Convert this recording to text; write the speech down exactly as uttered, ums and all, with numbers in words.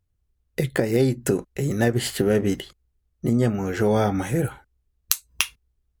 Eka yaitu eine abaishiki babiri n'enyamwonjo ow'aha muheru.